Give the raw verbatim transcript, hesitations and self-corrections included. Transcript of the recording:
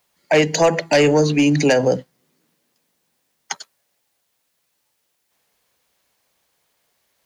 I thought I was being clever.